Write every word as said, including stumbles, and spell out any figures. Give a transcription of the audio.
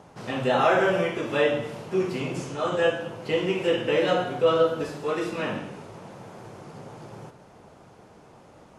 And they ordered me to buy two jeans. Now they are changing the dialogue because of this policeman.